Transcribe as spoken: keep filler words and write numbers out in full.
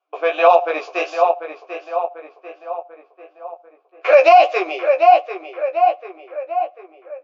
per le opere stesse, opere stesse, opere stesse, opere stesse, opere stesse. Credetemi, credetemi, credetemi, credetemi.